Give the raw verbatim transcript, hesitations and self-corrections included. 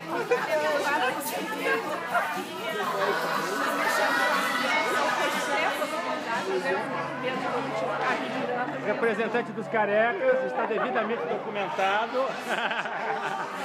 Representante dos carecas, está devidamente documentado.